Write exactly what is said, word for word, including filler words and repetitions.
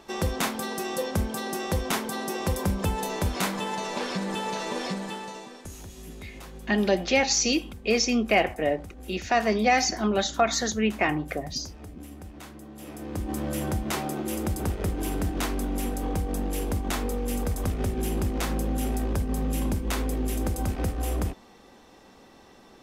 En l'exèrcit és intèrpret i fa d'enllaç amb les forces britàniques.